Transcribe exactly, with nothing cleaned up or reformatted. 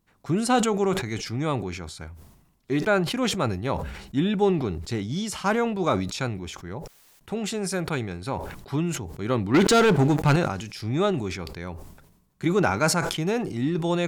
군사적으로 되게 중요한 곳이었어요. 일단 히로시마는요, 일본군 제이 사령부가 위치한 곳이고요. 통신센터이면서 군수, 뭐 이런 물자를 보급하는 아주 중요한 곳이었대요. 그리고 나가사키는 일본의